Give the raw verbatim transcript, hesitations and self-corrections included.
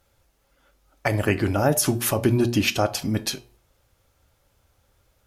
Ein Regionalzug verbindet die Stadt mit